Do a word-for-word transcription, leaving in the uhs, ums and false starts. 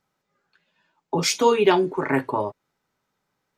Hosto iraunkorreko